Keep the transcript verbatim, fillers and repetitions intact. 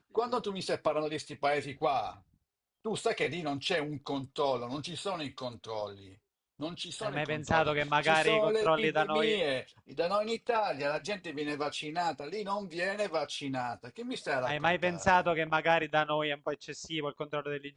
Quando tu mi stai parlando di questi paesi qua, tu sai che lì non c'è un controllo, non ci sono i controlli, non ci Hai sono i mai pensato controlli, che ci magari i sono le controlli da noi... epidemie. Da noi in Italia la gente viene vaccinata, lì non viene vaccinata. Che mi stai a Hai mai raccontare? pensato che magari da noi è un po' eccessivo il controllo dell'igiene?